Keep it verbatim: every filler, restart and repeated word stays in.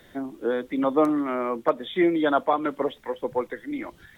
ε, την οδόν Πατησίων για να πάμε προς, προς το Πολυτεχνείο.